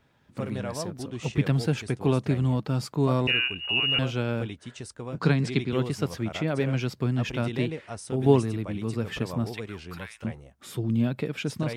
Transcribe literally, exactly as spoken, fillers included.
Opýtam sa špekulatívnu otázku, ale že ukrajinskí piloti sa cvičia a vieme, že Spojené štáty povolili vývoz ef šestnásť. Sú nejaké ef šestnásť